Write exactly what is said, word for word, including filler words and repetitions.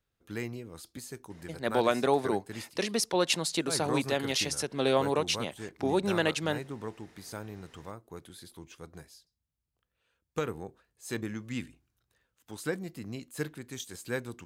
Nebo Land Roveru. Tržby společnosti dosahují téměř šest set milionů ročně. Původní management... Първо, себелюбиви. В последните дни църквите ще следват